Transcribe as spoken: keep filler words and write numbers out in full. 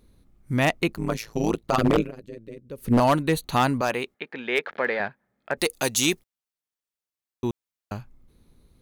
ਮੈਂ ਇੱਕ ਮਸ਼ਹੂਰ ਤਾਮਿਲ ਰਾਜੇ ਦੇ ਦਫ਼ਨਾਉਣ ਦੇ ਸਥਾਨ ਬਾਰੇ ਇੱਕ ਲੇਖ ਪੜ੍ਹਿਆ ਅਤੇ ਅਜੀਬ